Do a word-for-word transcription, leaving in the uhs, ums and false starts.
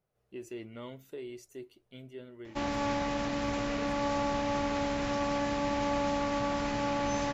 is a non-theistic Indian religion.